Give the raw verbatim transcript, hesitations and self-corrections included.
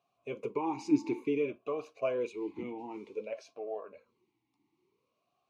If the boss is defeated, both players will go on to the next board.